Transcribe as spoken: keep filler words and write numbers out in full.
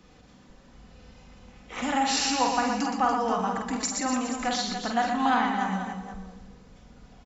Хорошо, пойду поломок, ты все мне скажи по-нормальному.